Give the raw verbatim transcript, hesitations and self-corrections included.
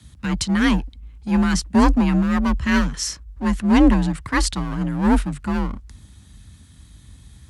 By tonight, you must build me a marble palace, with windows of crystal and a roof of gold.